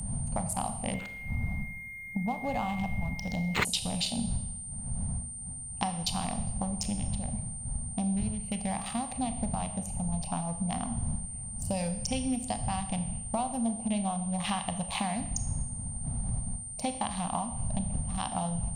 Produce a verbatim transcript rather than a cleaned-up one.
cross out with, what would I have wanted in this situation as a child or a teenager? And really figure out, how can I provide this for my child now? So taking a step back, and rather than putting on your hat as a parent, take that hat off and put the hat of